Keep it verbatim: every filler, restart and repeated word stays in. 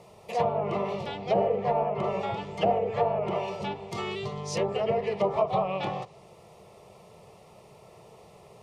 C'est avec ton papa.